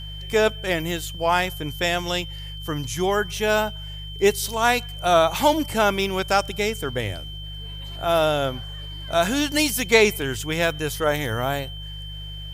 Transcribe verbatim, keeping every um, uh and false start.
Jacob and his wife and family from Georgia. It's like uh, homecoming without the Gaither band. Um, uh, who needs the Gaithers? We have this right here, right?